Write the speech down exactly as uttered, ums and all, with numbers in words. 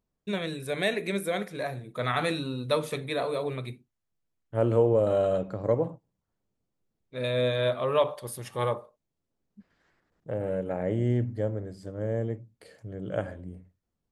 من الزمالك، جه من الزمالك للاهلي، وكان عامل دوشه كبيره قوي اول ما جه. هل هو كهربا؟ آه قربت بس مش كهربا. آه لعيب جه من الزمالك للأهلي.